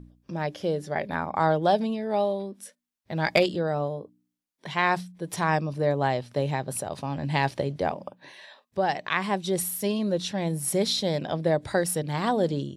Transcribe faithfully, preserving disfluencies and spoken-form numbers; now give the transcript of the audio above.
my kids right now. Our eleven-year-old and our eight-year-old, half the time of their life, they have a cell phone and half they don't. But I have just seen the transition of their personality